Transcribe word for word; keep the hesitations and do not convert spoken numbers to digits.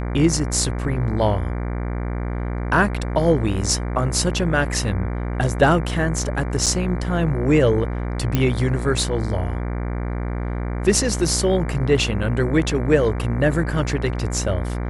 is its supreme law. Act always on such a maxim as thou canst at the same time will to be a universal law. This is the sole condition under which a will can never contradict itself,